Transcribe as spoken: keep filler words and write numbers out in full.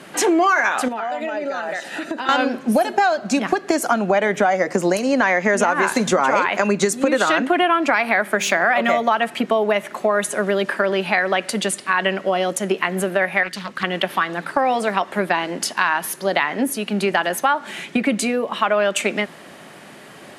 Tomorrow. Tomorrow. They're oh going to be gosh. longer. Um, um, what about, do you yeah. put this on wet or dry hair? Because Lainey and I, our hair is yeah, obviously dry, dry, and we just put you it on. You should put it on dry hair for sure. Okay. I know a lot of people with coarse or really curly hair like to just add an oil to the ends of their hair to help kind of define the curls or help prevent uh, split ends. You can do that as well. You could do a hot oil treatment.